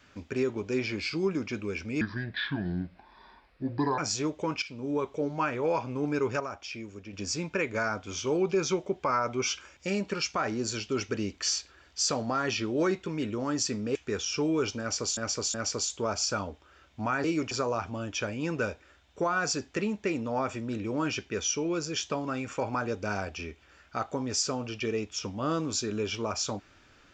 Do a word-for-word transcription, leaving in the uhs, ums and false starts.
emprego desde julho de dois mil e vinte e um. O Brasil continua com o maior número relativo de desempregados ou desocupados entre os países dos BRICS. São mais de oito milhões e meio de pessoas nessa, nessa, nessa situação. Mais alarmante ainda, quase trinta e nove milhões de pessoas estão na informalidade. A Comissão de Direitos Humanos e Legislação